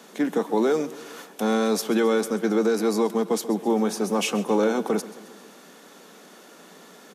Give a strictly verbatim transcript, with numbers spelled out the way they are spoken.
Кілька хвилин. Сподіваюсь, не підведе зв'язок. Ми поспілкуємося з нашим колегою.